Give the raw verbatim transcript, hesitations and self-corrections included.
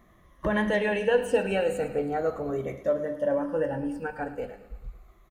Con anterioridad se había desempeñado como director del trabajo de la misma cartera.